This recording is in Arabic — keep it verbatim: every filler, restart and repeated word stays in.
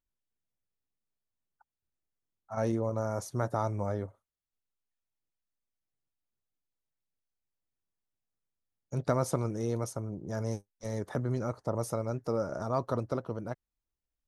ايوه انا سمعت عنه، ايوه. انت مثلا ايه مثلا يعني، يعني بتحب مين اكتر مثلا؟ انت انا اقارنت لك بين اكل